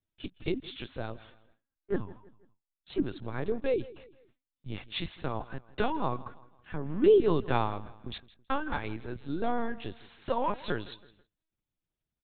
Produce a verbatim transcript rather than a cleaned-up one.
She pinched herself. No, she was wide awake. Yet she saw a dog, a real dog, with eyes as large as saucers.